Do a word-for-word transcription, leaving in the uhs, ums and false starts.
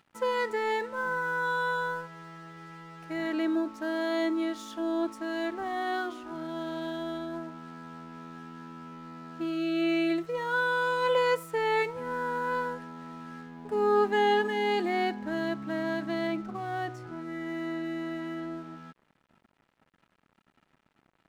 C'est des mains que les montagnes chantent leur joie. Il vient le Seigneur gouverner les peuples avec droiture.